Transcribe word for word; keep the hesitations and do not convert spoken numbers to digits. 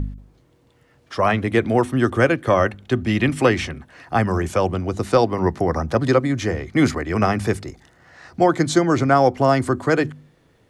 Trying to get more from your credit card to beat inflation. I'm Murray Feldman with the Feldman Report on W W J News Radio nine fifty. More consumers are now applying for credit